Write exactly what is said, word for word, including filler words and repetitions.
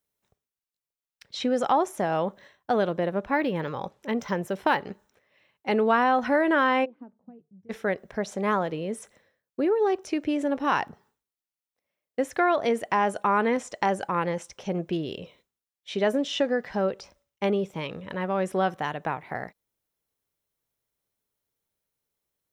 She was also a little bit of a party animal and tons of fun. And while her and I have quite different personalities, we were like two peas in a pod. This girl is as honest as honest can be. She doesn't sugarcoat anything, and I've always loved that about her.